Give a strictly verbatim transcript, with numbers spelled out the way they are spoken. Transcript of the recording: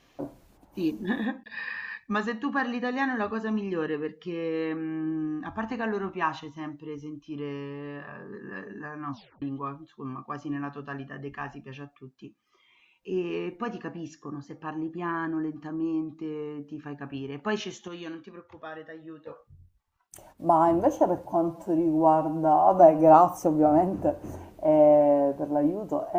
Sì, ma se tu parli italiano è la cosa migliore perché, mm, a parte che a loro piace sempre sentire eh, la, la nostra lingua, insomma, quasi nella totalità dei casi piace a tutti. E poi ti capiscono, se parli piano, lentamente, ti fai capire. Poi ci sto io, non ti preoccupare, ti aiuto. Ma invece per quanto riguarda, vabbè, grazie ovviamente eh, per l'aiuto.